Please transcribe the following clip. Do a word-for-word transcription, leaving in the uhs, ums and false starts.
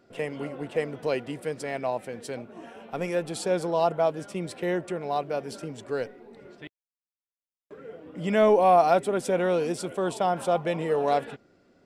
Came, we, we came to play defense and offense, and I think that just says a lot about this team's character and a lot about this team's grit. You know, uh, that's what I said earlier. This is the first time since I've been here where I've